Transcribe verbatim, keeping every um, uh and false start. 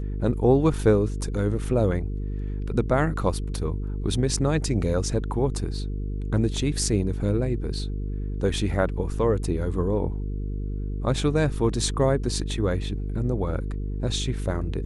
and all were filled to overflowing. But the Barrack Hospital was Miss Nightingale's headquarters, and the chief scene of her labours, though she had authority over all. I shall therefore describe the situation and the work as she found it.